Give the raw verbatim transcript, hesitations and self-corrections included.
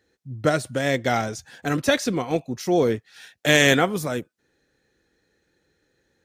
best bad guys. And I'm texting my Uncle Troy, and I was like,